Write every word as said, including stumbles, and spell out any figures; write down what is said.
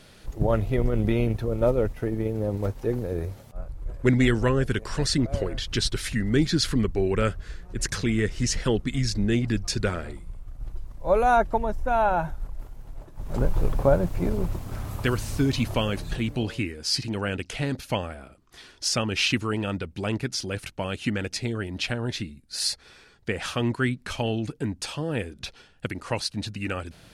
One human being to another, treating them with dignity. When we arrive at a crossing point just a few metres from the border, it's clear his help is needed today. Hola, ¿cómo está? Well, there's quite a few. There are thirty-five people here sitting around a campfire. Some are shivering under blankets left by humanitarian charities. They're hungry, cold and tired, having crossed into the United States.